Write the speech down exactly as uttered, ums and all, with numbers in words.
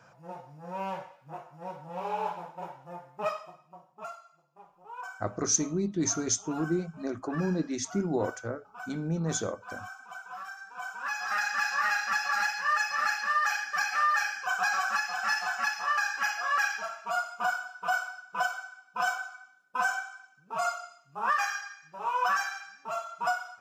Ha proseguito i suoi studi nel comune di Stillwater, in Minnesota.